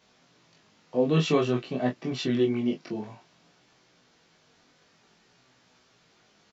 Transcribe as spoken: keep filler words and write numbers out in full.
although she was joking I think she really meant it too